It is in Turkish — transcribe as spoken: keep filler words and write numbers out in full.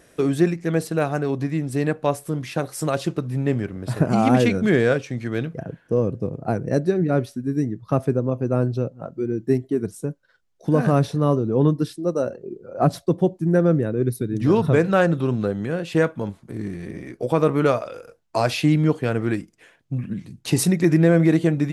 Özellikle mesela hani o dediğin Zeynep Bastık'ın bir şarkısını açıp da dinlemiyorum mesela. İlgimi Aynen. çekmiyor ya çünkü benim. Ya doğru doğru. Aynen. Ya diyorum ya işte dediğin gibi kafede mafede anca ha, böyle denk gelirse kulak Heh. aşinalığı oluyor. Onun dışında da e, açıp da pop dinlemem yani öyle söyleyeyim yani Yo, abi. ben de aynı durumdayım ya. Şey yapmam. Ee, o kadar böyle a- aşığım yok yani böyle kesinlikle dinlemem gereken